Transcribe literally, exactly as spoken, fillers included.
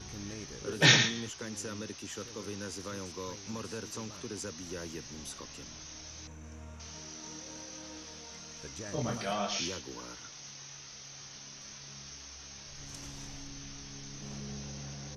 Regionalni mieszkańcy Ameryki Środkowej nazywają go mordercą, który zabija jednym skokiem. Oh my gosh. Jaguar.